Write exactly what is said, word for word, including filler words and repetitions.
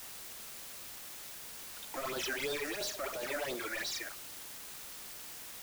La majoria d'elles pertanyen a Indonèsia.